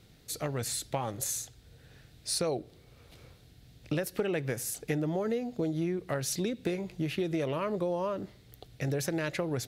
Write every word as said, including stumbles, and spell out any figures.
a response. So let's put it like this. In the morning, when you are sleeping, you hear the alarm go on, and there's a natural response.